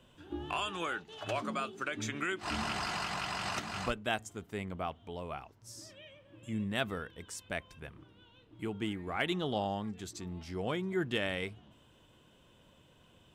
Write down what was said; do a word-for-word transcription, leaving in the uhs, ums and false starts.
Onward, Walkabout Production Group. But that's the thing about blowouts. You never expect them. You'll be riding along, just enjoying your day,